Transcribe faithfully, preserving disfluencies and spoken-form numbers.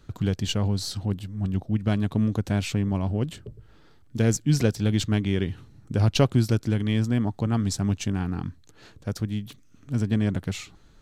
Kület is ahhoz, hogy mondjuk úgy bánjak a munkatársaimmal, ahogy, de ez üzletileg is megéri. De ha csak üzletileg nézném, akkor nem hiszem, hogy csinálnám. Tehát, hogy így ez egy ilyen érdekes